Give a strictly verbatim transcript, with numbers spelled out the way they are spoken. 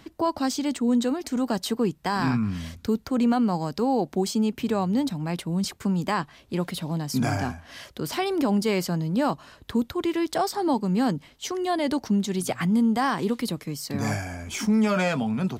햇과 과실의 좋은 점을 두루 갖추고 있다. 음. 도토리만 먹어도 보신이 필요 없는 정말 좋은 식품이다. 이렇게 적어놨습니다. 네. 또 산림경제에서는요. 도토리를 쪄서 먹으면 흉년에도 굶주리지 않는다. 이렇게 적혀 있어요. 네, 흉년에 먹는 도토리.